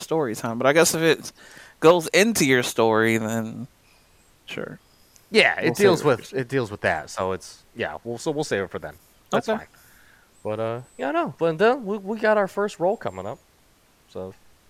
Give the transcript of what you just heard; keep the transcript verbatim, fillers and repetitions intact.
story time. But I guess if it goes into your story, then sure. Yeah, it we'll deals with it deals with that. So it's yeah. We'll so we'll save it for then. That's okay. fine. But uh, yeah, no. But then we we got our first roll coming up. So